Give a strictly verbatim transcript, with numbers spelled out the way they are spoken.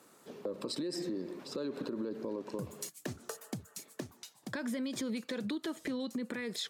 Впоследствии стали употреблять молоко. Как заметил Виктор Дутов, пилотный проект